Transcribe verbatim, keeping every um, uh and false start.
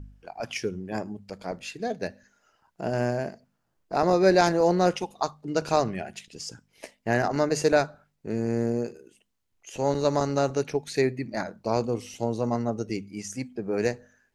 açıyorum yani mutlaka bir şeyler de. Ee, ama böyle hani onlar çok aklımda kalmıyor açıkçası. Yani ama mesela e, son zamanlarda çok sevdiğim yani daha doğrusu son zamanlarda değil izleyip de böyle